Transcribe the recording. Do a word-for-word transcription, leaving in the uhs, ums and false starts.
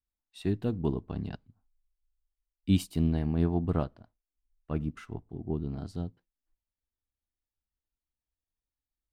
Все и так было понятно. Истинная моего брата, погибшего полгода назад,